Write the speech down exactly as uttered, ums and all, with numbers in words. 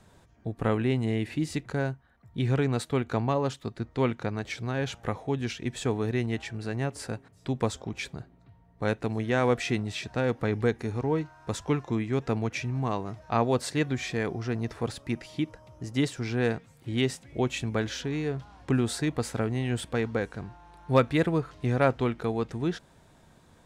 Управление и физика. Игры настолько мало, что ты только начинаешь, проходишь, и все, в игре нечем заняться, тупо скучно. Поэтому я вообще не считаю Payback игрой, поскольку ее там очень мало. А вот следующая уже Need for Speed Heat. Здесь уже есть очень большие плюсы по сравнению с Payback'ом. Во-первых, игра только вот вышла.